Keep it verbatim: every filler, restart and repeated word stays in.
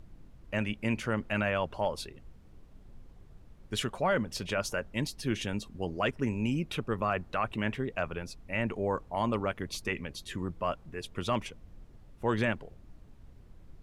and the interim N I L policy. This requirement suggests that institutions will likely need to provide documentary evidence and or on-the-record statements to rebut this presumption. For example,